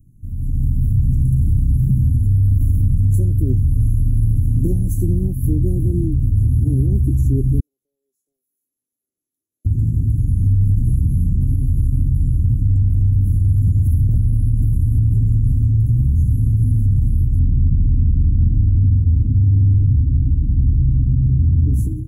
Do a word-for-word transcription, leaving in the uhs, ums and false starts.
Tucker blasting off for Devin on a rocket ship.